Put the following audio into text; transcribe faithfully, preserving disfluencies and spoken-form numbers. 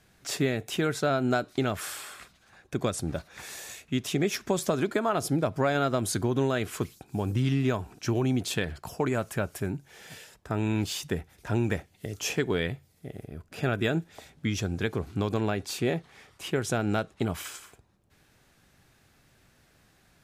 의 Tears are not enough 듣고 왔습니다. 이 팀의 슈퍼스타들이 꽤 많았습니다. 브라이언 아담스, 고든 라이풋, 뭐 닐 영, 조니 미첼, 코리 하트 같은 당시대, 당대 최고의 캐나디안 뮤지션들의 그룹 노던 라이츠의 Tears are not enough